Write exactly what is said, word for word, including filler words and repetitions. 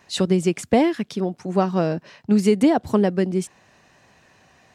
sur des experts qui vont pouvoir euh, nous aider à prendre la bonne décision.